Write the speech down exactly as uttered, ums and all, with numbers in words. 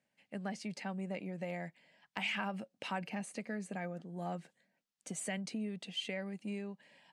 unless you tell me that you're there. I have podcast stickers that I would love to send to you, to share with you.